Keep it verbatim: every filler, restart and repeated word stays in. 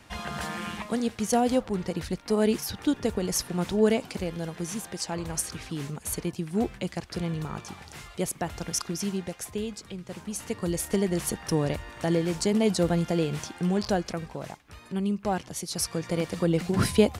Ogni episodio punta i riflettori su tutte quelle sfumature che rendono così speciali i nostri film, serie tv e cartoni animati. Vi aspettano esclusivi backstage e interviste con le stelle del settore, dalle leggende ai giovani talenti e molto altro ancora. Non importa se ci ascolterete con le cuffie,